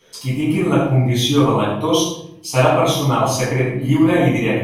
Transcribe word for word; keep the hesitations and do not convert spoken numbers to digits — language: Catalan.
Qui tingui la condició d'electors serà personal secret, lliure i directe.